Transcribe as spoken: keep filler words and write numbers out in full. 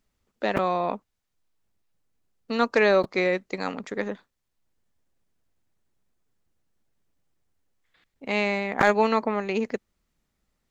pero no creo que tenga mucho que hacer. Eh, alguno, como le dije, que